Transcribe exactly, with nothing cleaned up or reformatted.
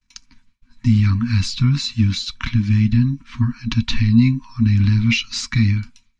The young Astors used Cliveden for entertaining on a lavish scale.